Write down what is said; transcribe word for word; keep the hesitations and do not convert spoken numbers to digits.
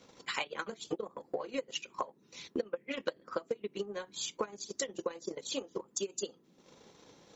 海洋的行动很活跃的时候，那么日本和菲律宾呢关系政治关系呢迅速接近。